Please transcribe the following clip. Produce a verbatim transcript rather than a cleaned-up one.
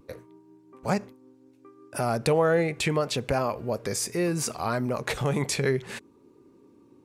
What? Uh, don't worry too much about what this is. I'm not going to.